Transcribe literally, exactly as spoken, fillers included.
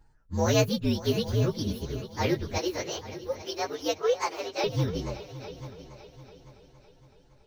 মই আজি দুই কেজি ঘিউ কিনিছিলো আৰু দোকানীজনে মোক বিনামূলীয়াকৈ আধা লিটাৰ ঘিউ দিলে।